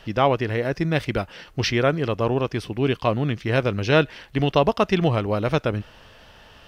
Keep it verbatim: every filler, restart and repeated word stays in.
في دعوة الهيئات الناخبة، مشيرا إلى ضرورة صدور قانون في هذا المجال لمطابقة المهل، ولفت من